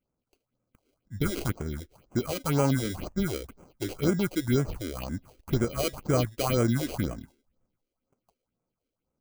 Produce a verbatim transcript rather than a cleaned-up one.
Basically, the Apollonian spirit is able to give form to the abstract Dionysian.